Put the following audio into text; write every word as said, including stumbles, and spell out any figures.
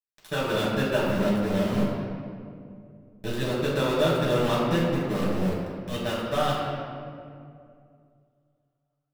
Serve la testa avanzata, se la testa avanzata non ha tempo, non ha